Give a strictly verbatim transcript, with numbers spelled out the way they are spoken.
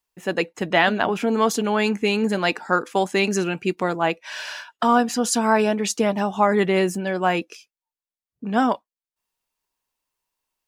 said like to them that was one of the most annoying things and like hurtful things is when people are like, oh, I'm so sorry, I understand how hard it is, and they're like, no,